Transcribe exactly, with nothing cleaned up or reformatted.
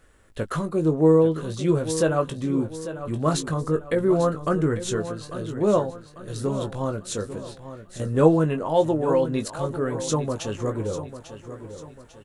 To conquer the world as you have set out to do, you must conquer everyone under its surface as well as those upon its surface, and no one in all the world needs conquering so much as Ruggedo.